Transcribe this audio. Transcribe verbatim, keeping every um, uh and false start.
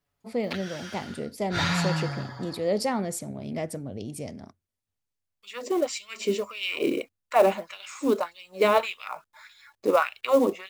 费的那种感觉在买奢侈品，你觉得这样的行为应该怎么理解呢？我觉得这样的行为其实会带来很大的负担跟压力吧，对吧？因为我觉得